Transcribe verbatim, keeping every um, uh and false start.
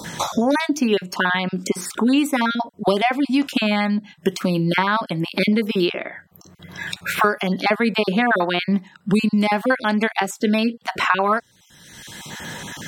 plenty of time to squeeze out whatever you can between now and the end of the year. For an everyday heroine, we never underestimate the power